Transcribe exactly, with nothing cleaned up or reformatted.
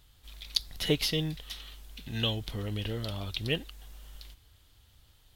takes in no perimeter argument.